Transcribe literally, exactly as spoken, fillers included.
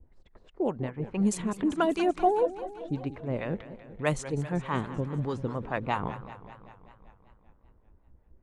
"Extraordinary thing has happened, my dear Paul," she declared, resting her hand on the bosom of her gown.